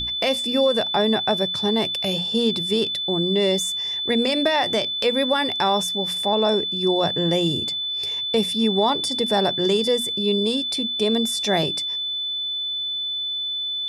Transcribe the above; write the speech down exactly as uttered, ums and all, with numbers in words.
If you're the owner of a clinic, a head vet or nurse, remember that everyone else will follow your lead. If you want to develop leaders, you need to demonstrate